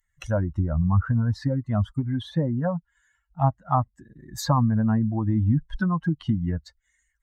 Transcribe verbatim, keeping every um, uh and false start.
lite grann. Om man generaliserar lite grann, skulle du säga att, att samhällena i både Egypten och Turkiet